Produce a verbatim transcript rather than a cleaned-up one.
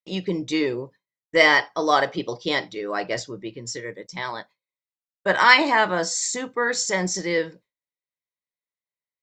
you can do that a lot of people can't do, I guess would be considered a talent. But I have a super sensitive